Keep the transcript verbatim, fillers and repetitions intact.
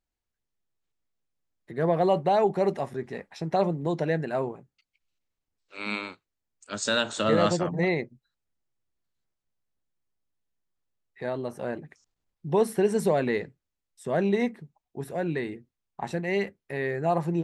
اجابه غلط بقى، وقاره افريقيا، عشان تعرف ان النقطه ليا من الاول. امم اسالك سؤال كده تلاتة اصعب بقى. اتنين. يلا سؤالك. بص لسه سؤالين، سؤال ليك وسؤال ليا، عشان ايه, إيه نعرف ان